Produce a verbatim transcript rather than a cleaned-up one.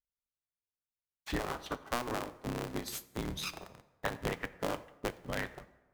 Fiona Soprano wrote the movie's theme song and played a part with Mayhem.